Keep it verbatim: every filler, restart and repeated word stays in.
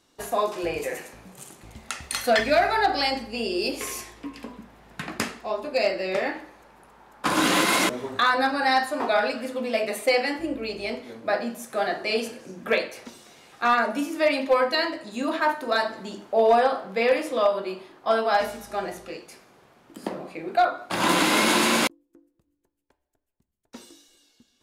Salt later. So you're gonna blend these all together. And I'm gonna add some garlic. This will be like the seventh ingredient, but it's gonna taste great. Uh, this is very important. You have to add the oil very slowly, otherwise it's gonna split. So here we go.